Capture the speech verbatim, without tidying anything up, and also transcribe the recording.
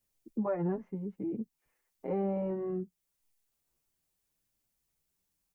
Bueno, sí, sí. Em,